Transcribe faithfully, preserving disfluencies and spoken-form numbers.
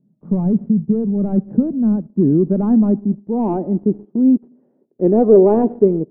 Christ who did what I could not do, that I might be brought into sweet and everlasting